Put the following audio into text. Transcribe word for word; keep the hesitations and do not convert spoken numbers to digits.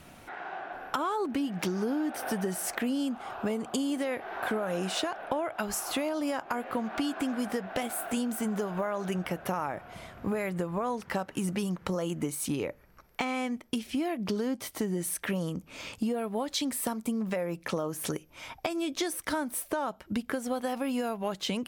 I'll be glued to the screen when either Croatia or Australia are competing with the best teams in the world in Qatar, where the World Cup is being played this year. And if you're glued to the screen, you are watching something very closely, and you just can't stop because whatever you are watching